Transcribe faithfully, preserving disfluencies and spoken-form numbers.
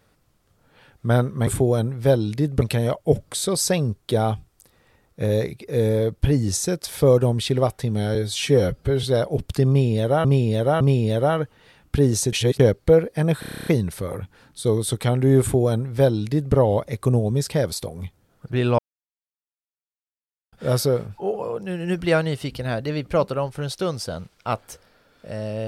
Men man får en väldigt, man kan ju också sänka eh, eh, priset för de kilowattimmar jag köper, så jag optimerar, merar, merar priset jag köper energin för. Så, så kan du ju få en väldigt bra ekonomisk hävstång. Vill alltså, och nu, nu blir jag nyfiken här. Det vi pratade om för en stund sedan, att eh,